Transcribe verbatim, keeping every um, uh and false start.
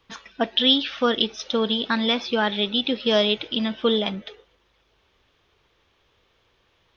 a tree for its story unless you are ready to hear it in a full length.